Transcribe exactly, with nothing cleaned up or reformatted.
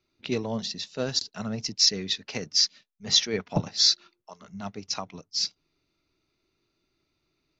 Nokia launched its first animated series for kids, Mysteriopolis, on Nabi tablets.